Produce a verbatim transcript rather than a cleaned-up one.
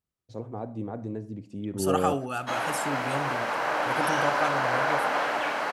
صلاح معدّي معدّي الناس دي بكتير و بصراحة هو بحسه بينضج. أنا كنت متوقع إنه هينضج